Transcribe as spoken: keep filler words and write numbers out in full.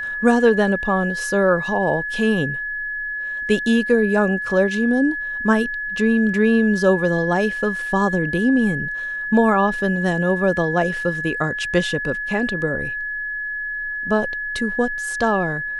rather than upon Sir Hall Caine. The eager young clergyman might dream dreams over the life of Father Damien more often than over the life of the Archbishop of Canterbury. But to what star